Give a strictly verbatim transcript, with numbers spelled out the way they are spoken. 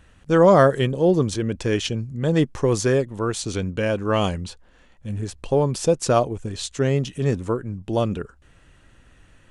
There are, in Oldham's imitation, many prosaic verses and bad rhymes, and his poem sets out with a strange inadvertent blunder.